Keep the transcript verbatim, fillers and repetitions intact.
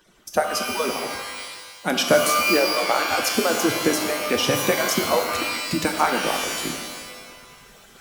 Tag ist Urlaub. Anstatt Ihrem normalen Arzt kümmert sich deswegen der Chef der ganzen Augenklinik, Dieter Hagedorn, um Sie.